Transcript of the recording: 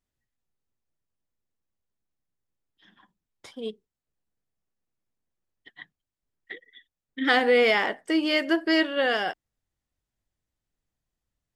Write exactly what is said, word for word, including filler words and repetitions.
ठीक। अरे यार, तो ये तो फिर